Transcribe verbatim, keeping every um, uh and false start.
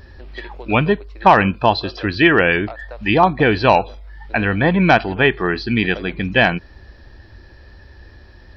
When the current passes through zero, the arc goes off and the remaining metal vapors immediately condense.